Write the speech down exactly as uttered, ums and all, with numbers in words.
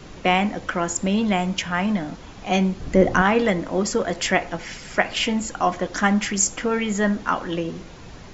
banned across mainland China, and the island also attracts a fraction of the country's tourism outlay.